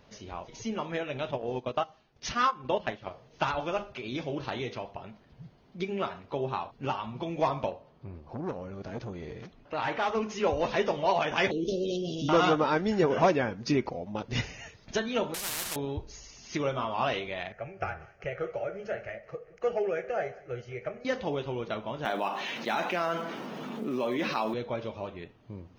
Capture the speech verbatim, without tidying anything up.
時候，先諗起咗另一套我會覺得差唔多題材，但係我覺得幾好睇嘅作品，《英蘭高校男公關部》。嗯，好耐咯，第一套嘢。大家都知道我睇動畫我係睇好多。唔係唔係 I mean 有可能有人唔知你講乜。即係呢套本身係一套少女漫畫嚟嘅，咁但係其實佢改編出嚟，其實佢個套路亦都係類似嘅。咁呢一套嘅套路就講就係話有一間女校嘅貴族學院，嗯，